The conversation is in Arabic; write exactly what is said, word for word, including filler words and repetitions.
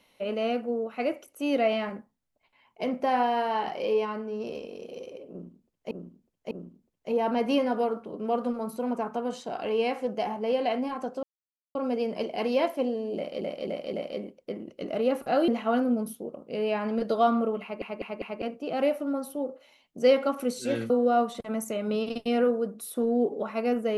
علاج وحاجات كتيرة يعني. انت يعني هي مدينة برضو برضو المنصورة ما تعتبرش أرياف الدقهلية، لأن هي هتعتبر مدينة. الأرياف ال... ال... ال... ال... ال... ال... الأرياف قوي اللي حوالين المنصورة، يعني متغمر والحاجات حاجة حاجة حاجات دي أرياف المنصورة، زي كفر الشيخ ايوه. هو وشمس عمير والدسوق وحاجات زي